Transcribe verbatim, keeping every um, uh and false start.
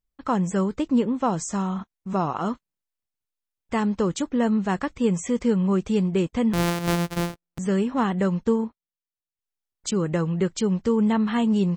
còn dấu tích những vỏ sò, vỏ ốc. Tam tổ Trúc Lâm và các thiền sư thường ngồi thiền để thân giới hòa đồng tu. Chùa Đồng được trùng tu năm hai nghìn